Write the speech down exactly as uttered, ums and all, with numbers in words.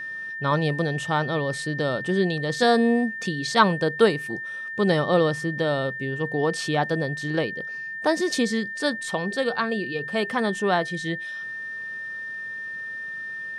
然后你也不能穿俄罗斯的，就是你的身体上的队服不能有俄罗斯的比如说国旗啊等等之类的。但是其实这从这个案例也可以看得出来，其实